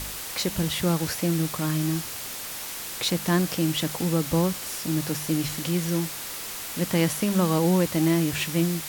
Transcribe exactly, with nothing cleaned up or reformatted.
כשפלשו הרוסים לאוקראינה, כשטנקים שקעו בבוץ ומטוסים הפגיזו, וטייסים לא ראו את עיני היושבים